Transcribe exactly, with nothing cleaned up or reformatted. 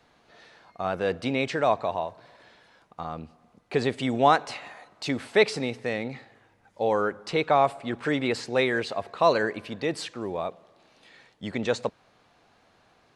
uh, the denatured alcohol. Because um, if you want to fix anything or take off your previous layers of color, if you did screw up, you can just